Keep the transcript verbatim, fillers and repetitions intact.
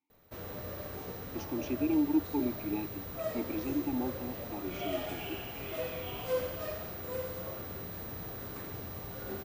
Es considera un grup polifinètic i presenta moltes variacions de tipus.